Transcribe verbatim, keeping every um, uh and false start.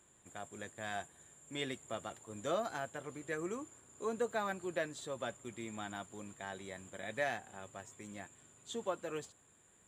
Kapulaga milik Bapak Gonto. uh, Terlebih dahulu untuk kawanku dan sobatku dimanapun kalian berada, uh, pastinya support terus